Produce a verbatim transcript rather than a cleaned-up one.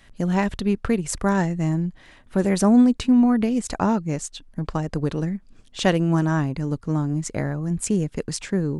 You'll have to be pretty spry, then, for there's only two more days to August, replied the whittler, shutting one eye to look along his arrow and see if it was true